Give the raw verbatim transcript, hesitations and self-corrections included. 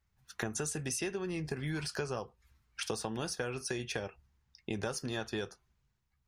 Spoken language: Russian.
В конце собеседования интервьюер сказал, что со мной свяжется эйч ар и даст мне ответ.